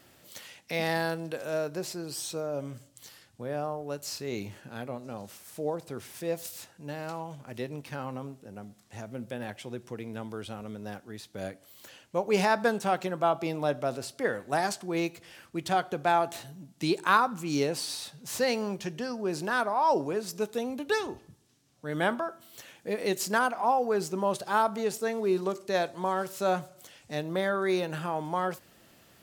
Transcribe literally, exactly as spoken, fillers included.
And uh, this is, um, well, let's see, I don't know, fourth or fifth now. I didn't count them, and I haven't been actually putting numbers on them in that respect. But we have been talking about being led by the Spirit. Last week, we talked about the obvious thing to do is not always the thing to do. Remember? It's not always the most obvious thing. We looked at Martha and Mary and how Martha